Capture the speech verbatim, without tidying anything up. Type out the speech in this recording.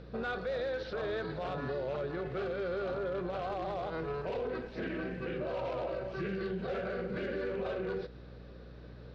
На вишиваною била, ой, чи мила, чи не мила.